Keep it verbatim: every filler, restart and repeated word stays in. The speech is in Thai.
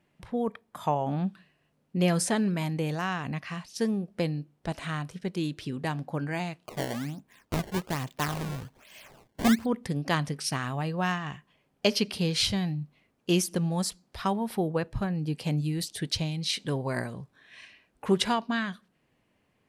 พูดของเนลสันแมนเดลานะคะซึ่งเป็นประธานธิบดีผิวดำคนแรกของแอฟริกาใต้ท่านพูดถึงการศึกษาไว้ว่า education is the most powerful weapon you can use to change the world ครูชอบมาก